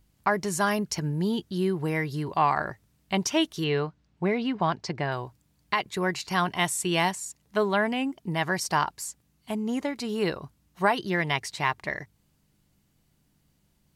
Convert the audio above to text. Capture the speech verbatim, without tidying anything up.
are designed to meet you where you are and take you where you want to go. At Georgetown S C S, the learning never stops, and neither do you. Write your next chapter.